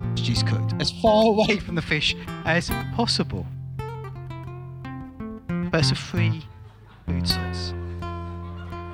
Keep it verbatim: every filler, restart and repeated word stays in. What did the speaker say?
Stew's cooked as far away from the fish as possible. But it's a free food source.